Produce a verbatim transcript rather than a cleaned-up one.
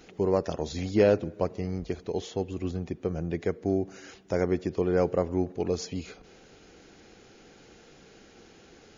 podporovat a rozvíjet uplatnění těchto osob s různým typem handicapu, tak aby tito lidé opravdu podle svých